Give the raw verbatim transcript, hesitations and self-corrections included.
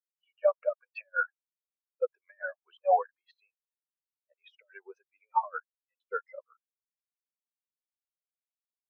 He jumped up in terror, but the mare was nowhere to be seen, and he started with a beating heart in search of her.